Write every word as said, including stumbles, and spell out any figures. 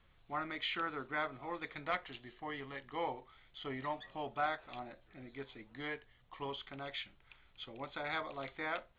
Want to make sure they're grabbing hold of the conductors before you let go, so you don't pull back on it and it gets a good close connection. So once I have it like that,